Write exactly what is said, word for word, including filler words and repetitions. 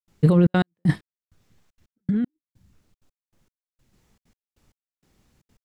completamente. Ujú.